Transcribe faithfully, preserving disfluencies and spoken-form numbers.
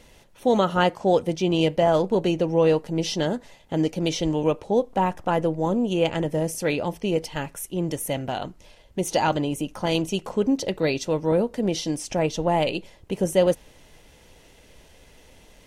Former High Court Virginia Bell will be the Royal Commissioner, and the Commission will report back by the one-year anniversary of the attacks in December. Mister Albanese claims he couldn't agree to a Royal Commission straight away because there was